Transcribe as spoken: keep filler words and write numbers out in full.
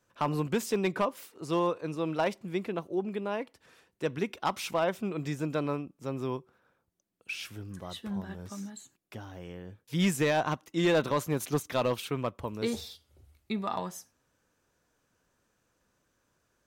haben so ein bisschen den Kopf so in so einem leichten Winkel nach oben geneigt, der Blick abschweifen und die sind dann, dann so Schwimmbad-Pommes. Schwimmbad-Pommes. Geil. Wie sehr habt ihr da draußen jetzt Lust gerade auf Schwimmbad-Pommes? Ich überaus.